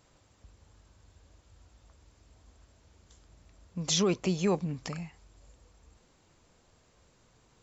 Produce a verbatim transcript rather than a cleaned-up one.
джой ты ебнутая